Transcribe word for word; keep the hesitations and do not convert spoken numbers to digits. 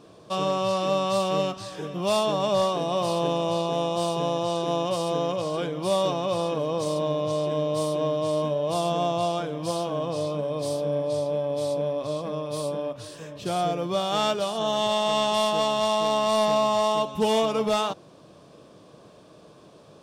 کربلا پر